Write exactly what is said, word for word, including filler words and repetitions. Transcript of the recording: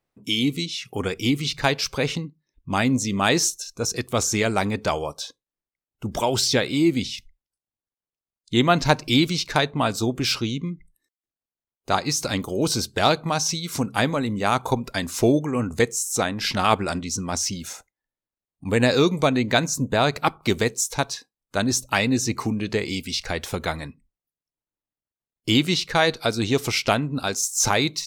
ewig oder Ewigkeit sprechen, meinen sie meist, dass etwas sehr lange dauert. Du brauchst ja ewig. Jemand hat Ewigkeit mal so beschrieben: Da ist ein großes Bergmassiv und einmal im Jahr kommt ein Vogel und wetzt seinen Schnabel an diesem Massiv. Und wenn er irgendwann den ganzen Berg abgewetzt hat, dann ist eine Sekunde der Ewigkeit vergangen. Ewigkeit also hier verstanden als Zeit,